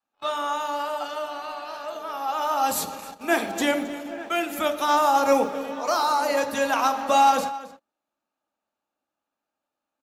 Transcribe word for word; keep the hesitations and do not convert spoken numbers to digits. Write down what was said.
نهجم بالفقار وراية العباس.